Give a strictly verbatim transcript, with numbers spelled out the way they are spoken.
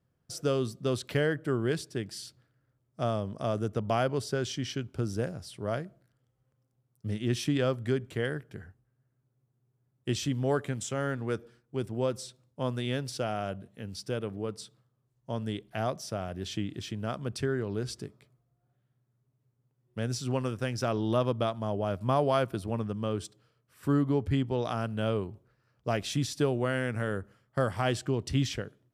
those those characteristics um, uh, that the Bible says she should possess, right? I mean, is she of good character? Is she more concerned with, with what's on the inside instead of what's on the outside? Is she, is she not materialistic? Man, this is one of the things I love about my wife. My wife is one of the most frugal people I know. Like, she's still wearing her, her high school T-shirt.